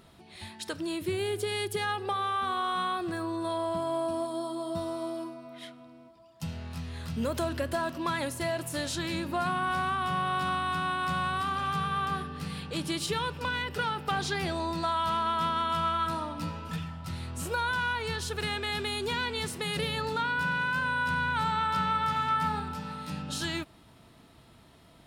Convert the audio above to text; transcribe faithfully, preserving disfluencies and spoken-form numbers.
чтоб не видеть обман и ложь. Но только так мое сердце живо, и течет моя кровь по жилам. Знаешь, время меня не смирило.